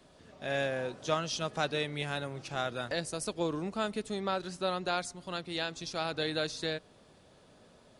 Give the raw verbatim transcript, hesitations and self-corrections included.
جانشون فدای میهنمون کردن. احساس غرور میکنم که تو این مدرسه دارم درس میخونم که یه همچین شهدایی داشته.